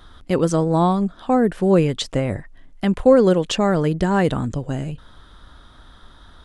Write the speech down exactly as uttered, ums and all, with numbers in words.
It was a long, hard voyage there, and poor little Charlie died on the way.